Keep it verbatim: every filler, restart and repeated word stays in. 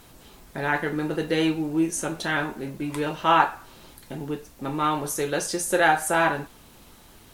And I can remember the day when we, sometime it'd be real hot, and with, my mom would say, let's just sit outside and